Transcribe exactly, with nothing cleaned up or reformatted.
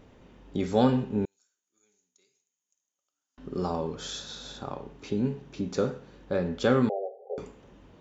Yvonne Ng Uhde, Law Shau Ping Peter and Jeremiah Choy